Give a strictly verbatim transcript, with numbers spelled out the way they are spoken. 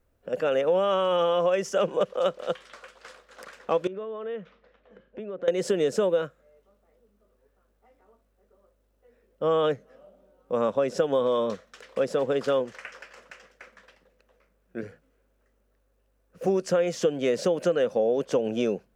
看嚟哇，開心啊！後邊嗰個咧，邊個帶你信耶穌㗎？啊，哇，開心啊！開心開心。夫妻信耶穌真係好重要。